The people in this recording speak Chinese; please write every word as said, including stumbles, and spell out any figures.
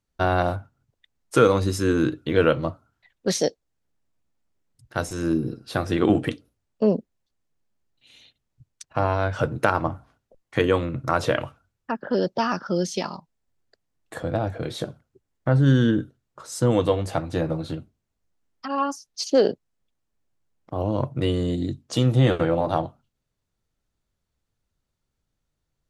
啊，这个东西是一个人吗？不是。它是像是一个物品，嗯，它很大吗？可以用拿起来吗？它可大可小。可大可小。它是生活中常见的东西吗。它是。哦，你今天有用到它吗？